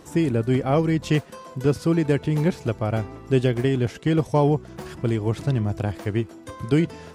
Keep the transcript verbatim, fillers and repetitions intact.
سي له دوی اوري چې د سولې د ټینګښت لپاره د جګړې له ښکېلو خواوو خپلې غوښتنې مطرح کوي. دوی